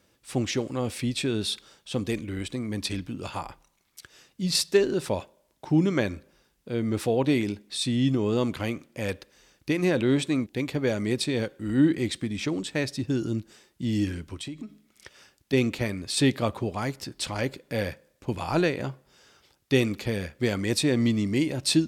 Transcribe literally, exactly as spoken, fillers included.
funktioner og features, som den løsning, man tilbyder, har. I stedet for kunne man øh, med fordel sige noget omkring, at den her løsning, den kan være med til at øge ekspeditionshastigheden i butikken. Den kan sikre korrekt træk af på varelager. Den kan være med til at minimere tid